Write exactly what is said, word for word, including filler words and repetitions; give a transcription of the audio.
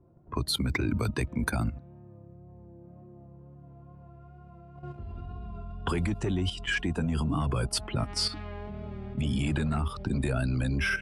Putzmittel überdecken kann. Brigitte Licht steht an ihrem Arbeitsplatz. Wie jede Nacht, in der ein Mensch